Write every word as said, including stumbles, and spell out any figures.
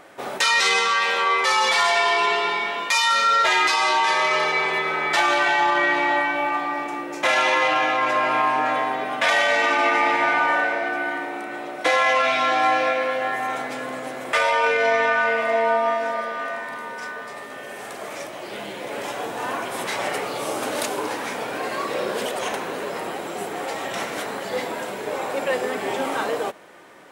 Prendere anche il giornale dopo.